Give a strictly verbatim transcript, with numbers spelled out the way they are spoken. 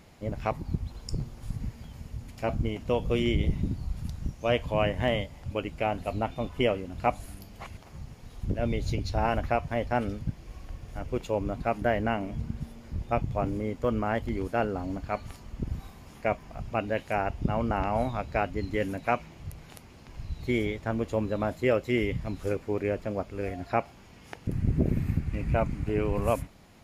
นี่นะครับครับมีโต๊ะเก้าอี้ไว้คอยให้บริการกับนักท่องเที่ยวอยู่นะครับแล้วมีชิงช้านะครับให้ท่านผู้ชมนะครับได้นั่งพักผ่อนมีต้นไม้ที่อยู่ด้านหลังนะครับกับบรรยากาศหนาวๆอากาศเย็นๆนะครับที่ท่านผู้ชมจะมาเที่ยวที่อำเภอภูเรือจังหวัดเลยนะครับนี่ครับวิวรอบ